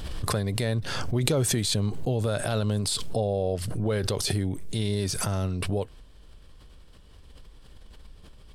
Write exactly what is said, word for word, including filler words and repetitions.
And again, we go through some other elements of where Doctor Who is and what